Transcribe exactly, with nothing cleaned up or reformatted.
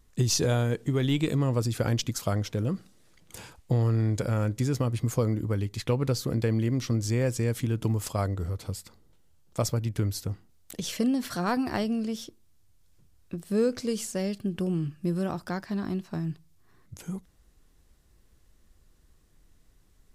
Ich äh, überlege immer, was ich für Einstiegsfragen stelle. Und äh, dieses Mal habe ich mir folgende überlegt. Ich glaube, dass du in deinem Leben schon sehr, sehr viele dumme Fragen gehört hast. Was war die dümmste? Ich finde Fragen eigentlich wirklich selten dumm. Mir würde auch gar keine einfallen. Wirklich?